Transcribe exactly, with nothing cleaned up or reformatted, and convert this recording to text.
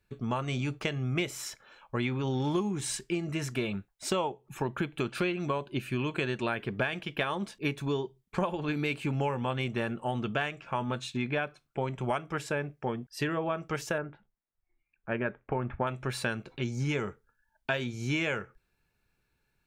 money you can miss or you will lose in this game. So for Crypto Trading Bot, if you look at it like a bank account, it will probably make you more money than on the bank. How much do you get? zero point one percent, zero point zero one percent. I get zero point one percent a year. A year.